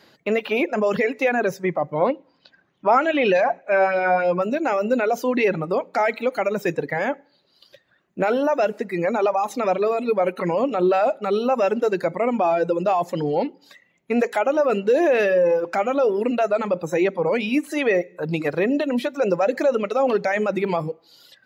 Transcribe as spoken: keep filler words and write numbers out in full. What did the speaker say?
இன்னைக்கு நம்ம ஒரு ஹெல்த்தியான ரெசிபி பார்ப்போம். வானலியில் வந்து நான் வந்து நல்லா சூடு ஏறினதும் கால் கிலோ கடலை சேர்த்துருக்கேன். நல்லா வறுத்துக்குங்க, நல்லா வாசனை வரல வறுக்கணும். நல்லா நல்லா வறுந்ததுக்கப்புறம் நம்ம இதை வந்து ஆஃப் பண்ணுவோம். இந்த கடலை வந்து கடலை உருண்டை தான் நம்ம இப்போ செய்ய போகிறோம். Easy way. நீங்கள் ரெண்டு நிமிஷத்தில் இந்த வறுக்கிறது மட்டும் தான் உங்களுக்கு டைம் அதிகமாகும்.